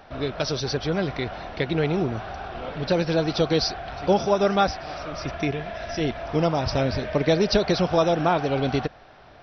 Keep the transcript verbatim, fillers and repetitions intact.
casos excepcionales que, que aquí no hay ninguno. Muchas veces has dicho que es un jugador más. Insistir, ¿eh? Sí, uno más, ¿sabes? Porque has dicho que es un jugador más de los veintitrés.